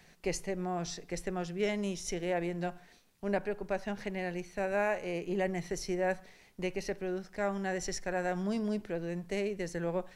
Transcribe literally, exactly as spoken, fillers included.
que estemos, que estemos bien, y sigue habiendo una preocupación generalizada eh, y la necesidad de que se produzca una desescalada muy, muy prudente y, desde luego,